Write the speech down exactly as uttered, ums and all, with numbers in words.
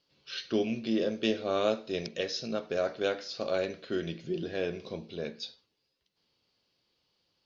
Stumm GmbH den Essener Bergwerksverein König Wilhelm komplett.